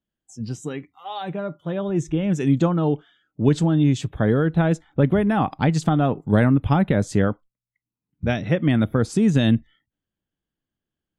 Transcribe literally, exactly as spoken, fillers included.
It's just like, oh, I gotta play all these games, and you don't know which one you should prioritize. Like right now, I just found out right on the podcast here that Hitman, the first season,